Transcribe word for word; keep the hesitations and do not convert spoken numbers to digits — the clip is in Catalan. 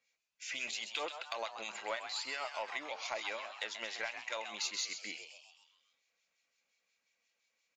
Fins i tot a la confluència, el riu Ohio és més gran que el Mississipí.